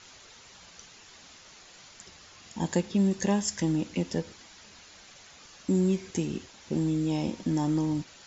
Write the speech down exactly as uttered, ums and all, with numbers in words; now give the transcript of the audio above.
А какими красками, это не ты поменяй на новом